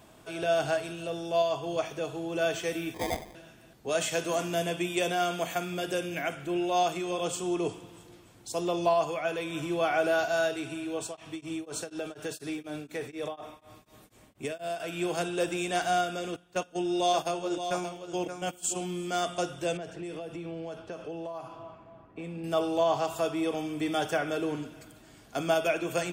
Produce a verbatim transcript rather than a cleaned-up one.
لا إله إلا الله وحده لا شريك له، وأشهد أن نبينا محمدًا عبد الله ورسوله صلى الله عليه وعلى آله وصحبه وسلم تسليمًا كثيرًا. يا أيها الذين آمنوا اتقوا الله ولتنظر نفس ما قدمت لغد واتقوا الله إن الله خبير بما تعملون. أما بعد، فإن